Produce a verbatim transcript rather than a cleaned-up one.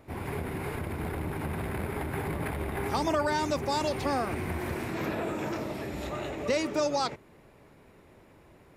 Coming around the final turn, Dave Villwock.